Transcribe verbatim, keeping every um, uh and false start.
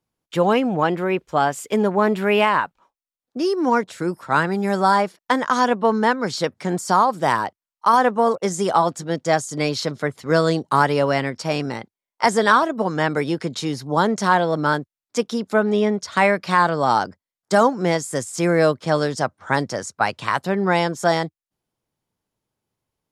Join Wondery Plus in the Wondery app. Need more true crime in your life? An Audible membership can solve that. Audible is the ultimate destination for thrilling audio entertainment. As an Audible member, you could choose one title a month to keep from the entire catalog. Don't miss The Serial Killer's Apprentice by Katherine Ramsland